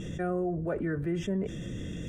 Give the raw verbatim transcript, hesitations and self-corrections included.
Know what your vision is.